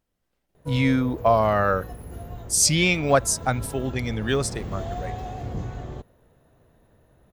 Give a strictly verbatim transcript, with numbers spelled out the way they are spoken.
you are seeing what's unfolding in the real estate market right now.